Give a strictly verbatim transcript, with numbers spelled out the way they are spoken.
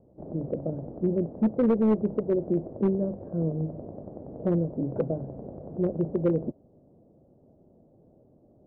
use the bus. Even people living with disabilities in our towns cannot use the bus. It's not disability.